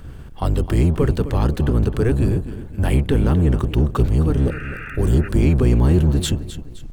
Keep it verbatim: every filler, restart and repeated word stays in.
அந்த பேய் படத்தை பார்த்துட்டு வந்த பிறகு நைட்டெல்லாம் எனக்கு தூக்கமே வரல. ஒரே பேய் பயமா இருந்துச்சு.